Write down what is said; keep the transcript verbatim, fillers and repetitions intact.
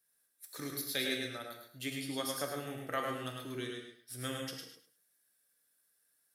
Wkrótce jednak, dzięki łaskawemu prawu natury, zmęczony